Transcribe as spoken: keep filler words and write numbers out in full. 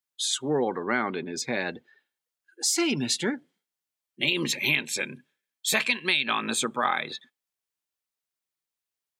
swirled around in his head. Say, mister. Name's Hanson. Second mate on the Surprise.